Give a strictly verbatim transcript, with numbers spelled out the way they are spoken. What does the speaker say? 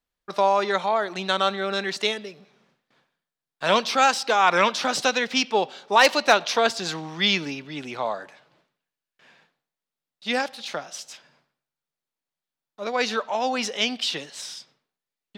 with all your heart. Lean not on your own understanding. I don't trust God. I don't trust other people. Life without trust is really, really hard. You have to trust. Otherwise, you're always anxious.